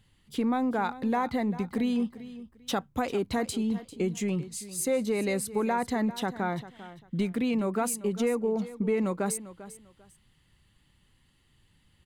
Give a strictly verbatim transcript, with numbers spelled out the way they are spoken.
kimanga latan digiri cappa e tati e juyi, sai je les bo latan caka digiri nogas e jego be nogas